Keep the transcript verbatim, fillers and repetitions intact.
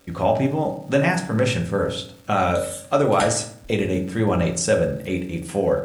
you call people, then ask permission first. Uh, otherwise, eight eight eight, three one eight, seven eight eight four